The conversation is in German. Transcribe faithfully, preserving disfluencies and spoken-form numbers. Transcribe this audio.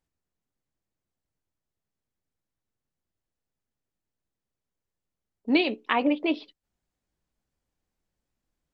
Nee, eigentlich nicht.